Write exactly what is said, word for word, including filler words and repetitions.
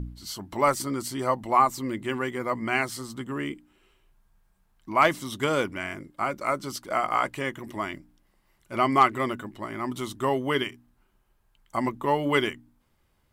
Just a blessing to see her blossom and get ready to get her master's degree. Life is good, man. I, I just, I, I can't complain. And I'm not going to complain. I'm going to just go with it. I'm going to go with it.